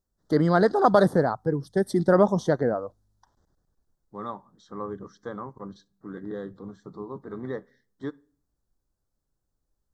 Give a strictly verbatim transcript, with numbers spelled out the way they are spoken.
Que mi maleta no aparecerá, pero usted sin trabajo se ha quedado. Bueno, eso lo dirá usted, ¿no? Con esa chulería y con eso todo. Pero mire, yo